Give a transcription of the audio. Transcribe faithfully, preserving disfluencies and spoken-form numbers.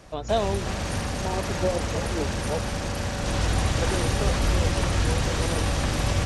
Kalau saya mau mau tiga